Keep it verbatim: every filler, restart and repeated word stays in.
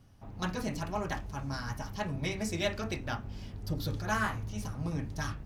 มันก็เห็นชัดว่าเราดัดฟันมาจ้ะถ้าหนูไม่ไม่ซีเรียสก็ติดแบบถูกสุดก็ได้ที่ สามหมื่น จ้ะ